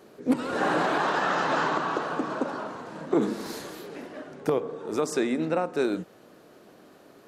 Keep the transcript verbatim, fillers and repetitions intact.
To zase Jindra, to je